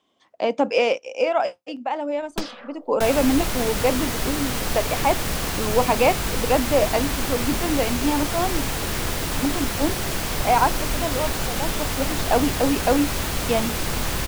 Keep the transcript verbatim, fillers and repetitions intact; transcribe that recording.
آآ طب آآ إيه رأيِك بقى لو هي مثلًا صاحبتِك وقريّبة منِّك وبجد بتقول تلقيحات وحاجات بجد قليلة الذوق جدًا، زي إن هي مثلًا ممكن تكون آآ عارفة كده اللي هو بتستخدمها في شخص وِحِش أوي، أوي، أوي، يعني